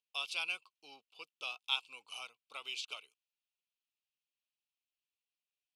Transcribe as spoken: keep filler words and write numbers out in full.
अचानक ऊ फुत्त आफ्नो घर प्रवेश गर्यो।